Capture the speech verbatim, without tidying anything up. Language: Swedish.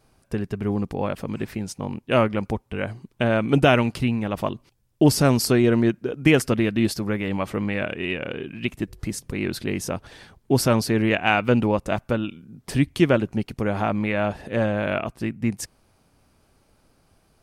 Det är lite beroende på vad jag för men det finns någon, jag har glömt bort det där. Eh, men där omkring i alla fall. Och sen så är de ju, dels då det, det är ju stora grejer varför de är, är riktigt pist på E U skulle jag gissa. Och sen så är det ju även då att Apple trycker väldigt mycket på det här med eh, att det, det inte